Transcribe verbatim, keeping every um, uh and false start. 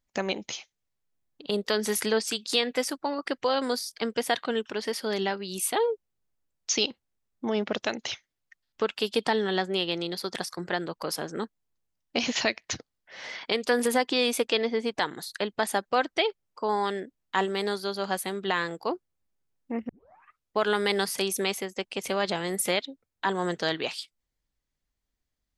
Exactamente. Entonces, lo siguiente, supongo que podemos empezar con el proceso de la visa, Sí, muy importante. porque qué tal no las nieguen y nosotras comprando cosas, ¿no? Exacto. Entonces, aquí dice que necesitamos el pasaporte con al menos dos hojas en blanco, Ujú. por lo menos seis meses de que se vaya a vencer al momento del viaje.